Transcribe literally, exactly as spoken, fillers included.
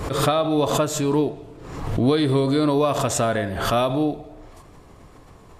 خابوا وخسروا ويهوجون وخسارين خابوا